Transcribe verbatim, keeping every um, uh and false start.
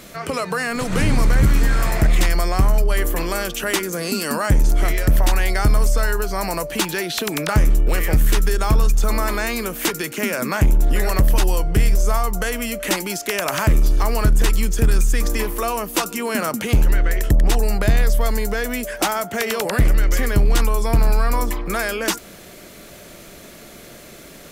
Pull up brand new Beamer, baby. I came a long way from lunch trays and eating rice. Huh. Phone ain't got no service, I'm on a P J shooting dice. Went from fifty dollars to my name to fifty K a night. You wanna fuck with a big Zaw, baby, you can't be scared of heights. I wanna take you to the sixtieth floor and fuck you in a pink. Come here, baby. Move them bags for me, baby, I'll pay your rent. Tinted windows on the rentals, nothing less.